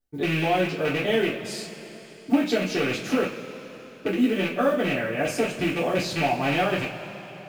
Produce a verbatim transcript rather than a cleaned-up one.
in large urban areas, which I'm sure is true. But even in urban areas, such people are a small minority.